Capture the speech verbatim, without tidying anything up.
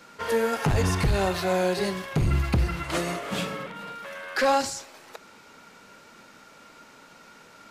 Your eyes covered in ink and bleach. Cross